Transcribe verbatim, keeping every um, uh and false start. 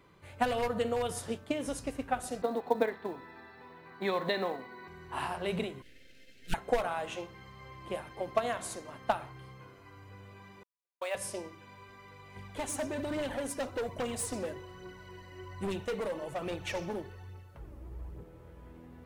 Ela ordenou as riquezas que ficassem dando cobertura. E ordenou a alegria, a coragem que a acompanhasse no ataque. Foi assim que a sabedoria resgatou o conhecimento e o integrou novamente ao grupo.